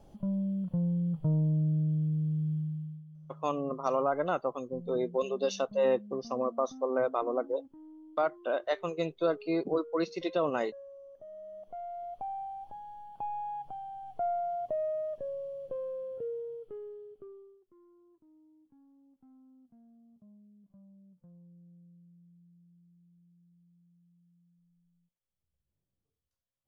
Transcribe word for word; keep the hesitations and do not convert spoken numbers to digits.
তখন ভালো লাগে না, তখন কিন্তু এই বন্ধুদের সাথে একটু সময় পাস করলে ভালো লাগে। বাট এখন কিন্তু আর কি ওই পরিস্থিতিটাও নাই।